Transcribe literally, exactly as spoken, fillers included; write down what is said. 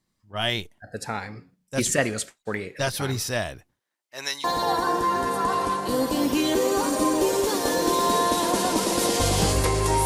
Right. At the time. That's he said he was forty-eight. That's what he said. And then you... you can hear